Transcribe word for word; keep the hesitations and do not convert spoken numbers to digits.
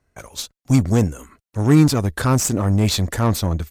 battles, we win them. Marines are the constant our nation counts on to